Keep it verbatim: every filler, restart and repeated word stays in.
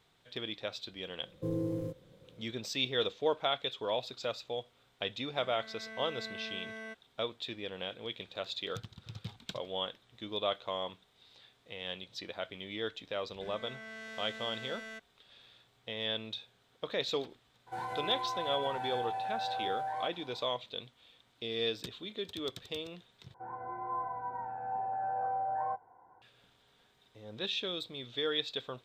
connectivity test to the internet. You can see here the four packets were all successful. I do have access on this machine out to the internet, and we can test here if I want google dot com, and you can see the Happy New Year two thousand eleven icon here. And okay, so the next thing I want to be able to test here, I do this often, is if we could do a ping, and this shows me various different